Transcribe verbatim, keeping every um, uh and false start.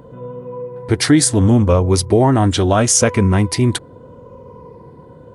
Patrice Lumumba was born on July second nineteen twenty.